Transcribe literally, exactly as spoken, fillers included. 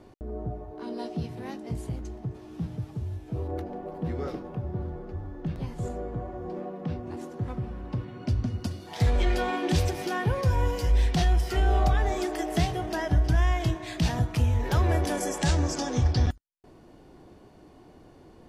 I'll love you forever, Sid. You will? Yes. That's the problem. You know I'm just a flight away. If you want it, you can take a private plane. Aquí no me entonces estamos conectados.